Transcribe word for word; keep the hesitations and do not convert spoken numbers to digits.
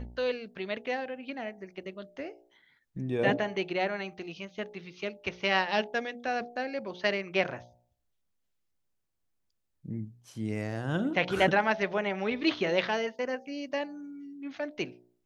el primer creador original, del que te conté, ya. Tratan de crear una inteligencia artificial que sea altamente adaptable para usar en guerras. Ya. Que aquí la trama se pone muy brígida, deja de ser así tan infantil.